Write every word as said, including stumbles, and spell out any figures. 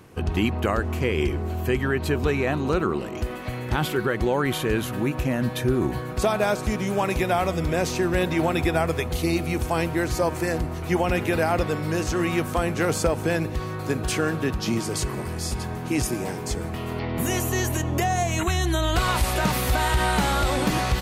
A deep, dark cave, figuratively and literally. Pastor Greg Laurie says we can too. So I'd ask you, do you want to get out of the mess you're in? Do you want to get out of the cave you find yourself in? Do you want to get out of the misery you find yourself in? Then turn to Jesus Christ. He's the answer. This is the day when the lost are found.